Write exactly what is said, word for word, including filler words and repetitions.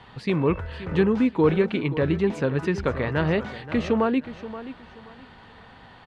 पड़ोसी मुल्क जनूबी कोरिया की इंटेलिजेंस सर्विसेज का कहना है कि शुमाली